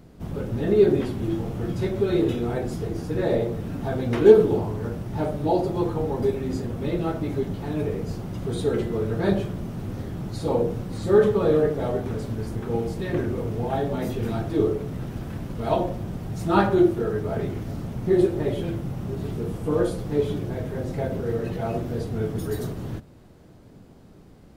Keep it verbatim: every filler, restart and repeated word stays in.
But many of these people, particularly in the United States today, having lived longer, have multiple comorbidities and may not be good candidates for surgical intervention. So surgical aortic valve replacement is the gold standard, but why might you not do it? Well, it's not good for everybody. Here's a patient. This is the first patient who had transcatheter aortic valve replacement at the Brigham.